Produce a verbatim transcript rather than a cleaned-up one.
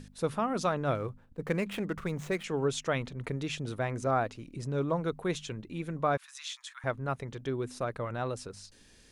So far as I know, the connection between sexual restraint and conditions of anxiety is no longer questioned even by physicians who have nothing to do with psychoanalysis.